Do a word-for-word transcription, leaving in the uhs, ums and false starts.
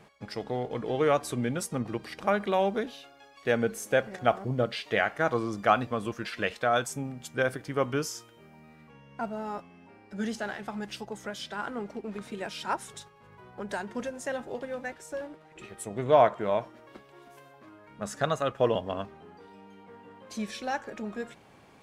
Und Schoko und Oreo hat zumindest einen Blubstrahl, glaube ich, der mit Step ja. knapp hundert Stärke hat. Das ist gar nicht mal so viel schlechter als ein sehr effektiver Biss. Aber würde ich dann einfach mit Schoko Fresh starten und gucken, wie viel er schafft? Und dann potenziell auf Oreo wechseln? Hätte ich jetzt so gesagt, ja. Was kann das Alpollo auch machen? Tiefschlag, dunkel.